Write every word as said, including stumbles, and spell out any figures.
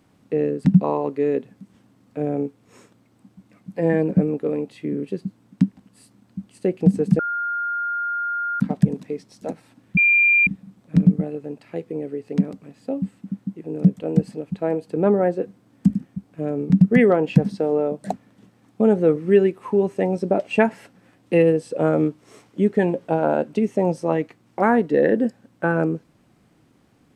is all good. Um, and I'm going to just stay consistent, copy and paste stuff, um, rather than typing everything out myself, even though I've done this enough times to memorize it. Um, rerun Chef Solo. One of the really cool things about Chef is um, you can uh, do things like I did, um,